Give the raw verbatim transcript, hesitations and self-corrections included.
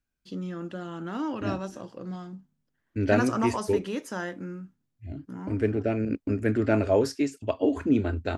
hier und da, ne? Oder ja. was auch immer. Und ich kenne das auch noch aus W G-Zeiten. Ja. Ja. Und wenn du dann, und wenn du dann rausgehst, aber auch niemand da